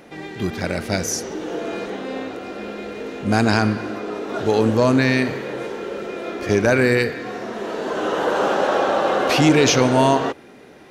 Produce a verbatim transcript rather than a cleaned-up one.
دو طرف است. من هم به عنوان پدر پیر شما